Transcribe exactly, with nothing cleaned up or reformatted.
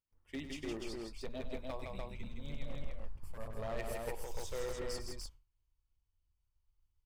creatures genetically engineered for a life of service